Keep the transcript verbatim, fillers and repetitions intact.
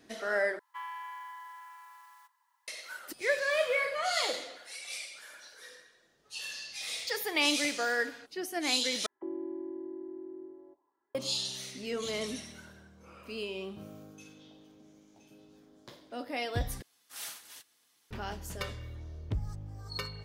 Bird. You're good, you're good. Just an angry bird. Just an angry bird. Human being. Okay, let's go. Picasso.